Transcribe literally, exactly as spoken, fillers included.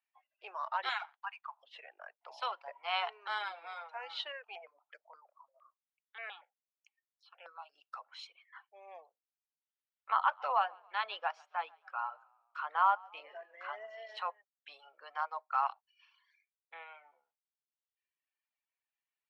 今あり、うん、ありかもしれないと思って。そうだね。うんうんうん、最終日に持ってこようかな。うん。それはいいかもしれない。うん。まあ、あとは何がしたいかかなっていう感じ。ね、ショッピングなのか。うん。